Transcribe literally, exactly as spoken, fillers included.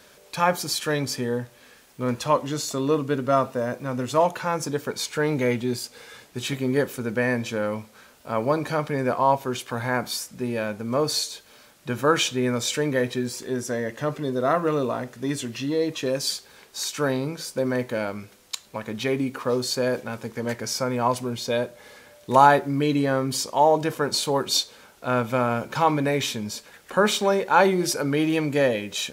types of strings here. I'm going to talk just a little bit about that. Now there's all kinds of different string gauges that you can get for the banjo. Uh, one company that offers perhaps the uh, the most diversity in those string gauges is a, a company that I really like. These are G H S strings. They make um, like a J D Crowe set, and I think they make a Sonny Osborne set. Light, mediums, all different sorts of uh, combinations. Personally, I use a medium gauge.